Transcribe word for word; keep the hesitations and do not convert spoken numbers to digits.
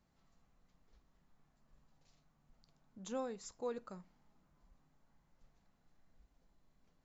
джой сколько